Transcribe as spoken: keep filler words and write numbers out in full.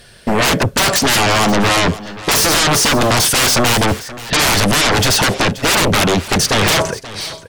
Right? The Bucks now are on the road. This is obviously the most fascinating series of all. We just hope that everybody can stay healthy.